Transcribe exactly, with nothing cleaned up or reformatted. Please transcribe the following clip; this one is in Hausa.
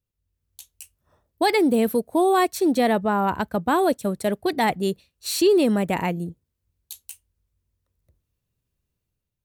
Waɗanda ya fi kowa cin jarabawa aka ba wa kyautar kuɗaɗe shi ne Mada Ali.